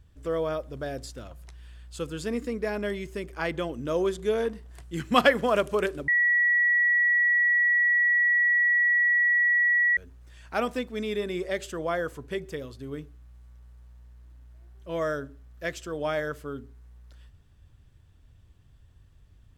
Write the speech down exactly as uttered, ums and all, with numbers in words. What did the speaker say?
throw out the bad stuff. So if there's anything down there you think I don't know is good, you might want to put it in a. I don't think we need any extra wire for pigtails, do we? Or extra wire for